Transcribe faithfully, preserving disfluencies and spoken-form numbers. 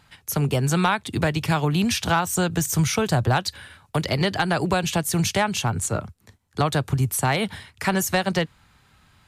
Zum Gänsemarkt über die Karolinstraße bis zum Schulterblatt und endet an der U-Bahn-Station Sternschanze. Laut der Polizei kann es während der